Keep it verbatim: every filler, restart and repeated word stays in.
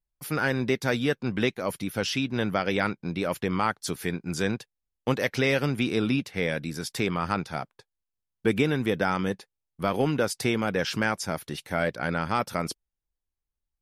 einen detaillierten Blick auf die verschiedenen Varianten, die auf dem Markt zu finden sind, und erklären, wie Elite Hair dieses Thema handhabt. Beginnen wir damit, warum das Thema der Schmerzhaftigkeit einer Haartransplantation